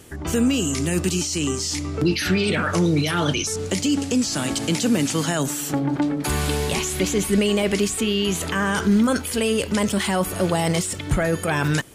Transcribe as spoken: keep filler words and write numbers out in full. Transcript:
The me nobody sees. We create our own realities. A deep insight into mental health. Yes, this is The Me Nobody Sees, our monthly mental health awareness programme.